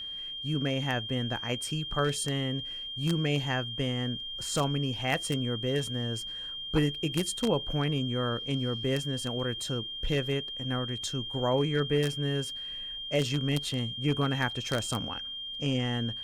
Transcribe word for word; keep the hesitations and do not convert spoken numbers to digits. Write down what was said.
You may have been the I T person. You may have been so many hats in your business, but it, it gets to a point in your in your business, in order to pivot, in order to grow your business, as you mentioned, you're going to have to trust someone. And